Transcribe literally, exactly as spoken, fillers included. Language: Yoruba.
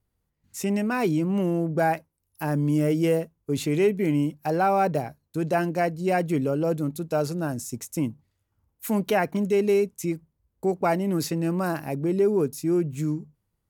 Sinimá yìí mú u gba àmì-ẹ̀yẹ òṣèrébìnrin aláwàdà tó dáńgájíá jùlọ lọ́dún twenty sixteen. Fúnkẹ́ Akíndélé ti kópa nínú sinimá àgbéléwò tí ó ju